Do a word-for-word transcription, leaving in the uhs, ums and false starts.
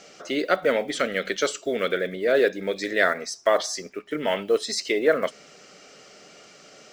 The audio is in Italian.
Abbiamo bisogno che ciascuno delle migliaia di mozilliani sparsi in tutto il mondo si schieri al nostro